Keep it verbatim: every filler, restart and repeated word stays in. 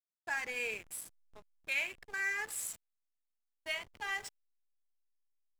pares. Okay, class? Then class,